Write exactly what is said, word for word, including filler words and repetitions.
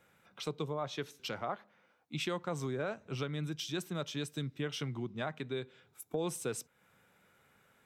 kształtowała się w Czechach i się okazuje, że między trzydziestym a trzydziestym pierwszym grudnia, kiedy w Polsce